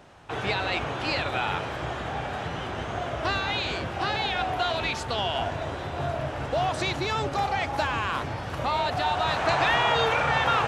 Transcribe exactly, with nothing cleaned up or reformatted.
Hacia la izquierda. ¡Ahí! ¡Ahí han dado listo! ¡Posición correcta! ¡Allá va el... ¡El remate!